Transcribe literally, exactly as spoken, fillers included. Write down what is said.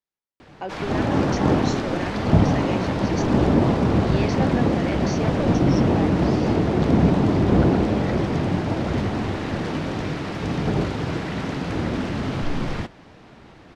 El programa d'instal·lació gràfica segueix existint i és la preferència dels usuaris.